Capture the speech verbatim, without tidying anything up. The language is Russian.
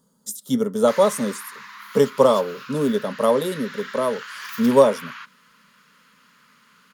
кибербезопасность, предправу, ну или там правлению, предправу, неважно.